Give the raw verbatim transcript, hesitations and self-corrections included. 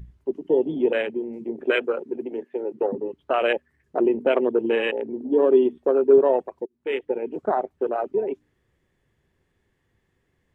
potuto vivere di un, di un club delle dimensioni del Bodo, stare all'interno delle migliori squadre d'Europa, competere, giocarsela, direi